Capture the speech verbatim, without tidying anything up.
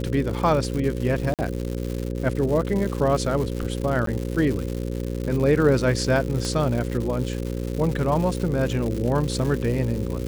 to be the hottest we have yet had. After walking across, I was perspiring freely, and later as I sat in the sun after lunch, one could almost imagine a warm summer day in England.